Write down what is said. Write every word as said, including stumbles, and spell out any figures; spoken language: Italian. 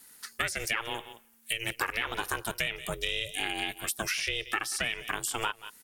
Noi sentiamo e ne parliamo da tanto tempo di eh, questo sci per sempre, insomma